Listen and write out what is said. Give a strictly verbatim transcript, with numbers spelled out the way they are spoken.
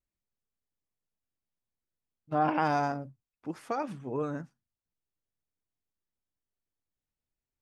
Ah, por favor, né?